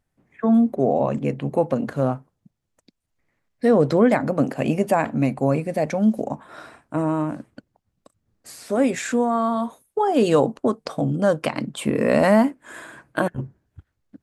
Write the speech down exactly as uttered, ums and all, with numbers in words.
中国也读过本科，所以我读了两个本科，一个在美国，一个在中国。嗯、所以说会有不同的感觉。